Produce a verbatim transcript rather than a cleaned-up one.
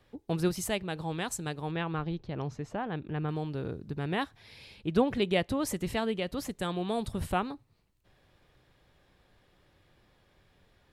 On faisait aussi ça avec ma grand-mère, c'est ma grand-mère Marie qui a lancé ça, la, la maman de, de ma mère. Et donc les gâteaux, c'était faire des gâteaux, c'était un moment entre femmes.